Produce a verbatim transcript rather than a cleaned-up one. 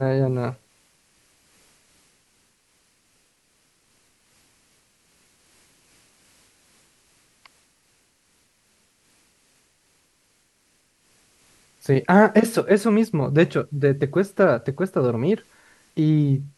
Ah, ya no. Sí, ah, eso, eso mismo. De hecho, de- te cuesta, te cuesta dormir y